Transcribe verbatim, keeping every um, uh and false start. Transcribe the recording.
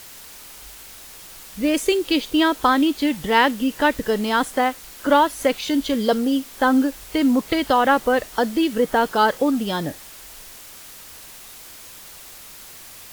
Racing किश्तियां पानी च ड्रैग गी घट्ट करने आस्तै क्रास सैक्शन च लम्मी, तंग ते मुट्टे तौरा पर अद्धी वृत्ताकार होंदियां न।